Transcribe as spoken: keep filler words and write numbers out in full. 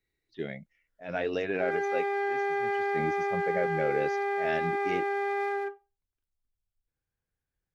doing. And I laid it out as like, this is interesting. This is something I've noticed. And it